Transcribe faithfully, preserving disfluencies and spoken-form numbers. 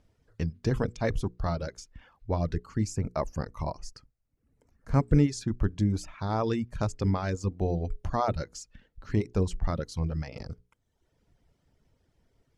in different types of products while decreasing upfront cost. Companies who produce highly customizable products create those products on demand.